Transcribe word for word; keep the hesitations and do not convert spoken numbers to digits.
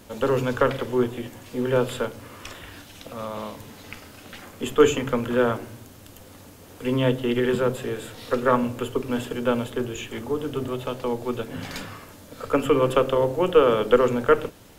Дорожная карта будет являться источником для принятия и реализации программы «Доступная среда» на следующие годы, до две тысячи двадцатого года. К концу две тысячи двадцатого года дорожная карта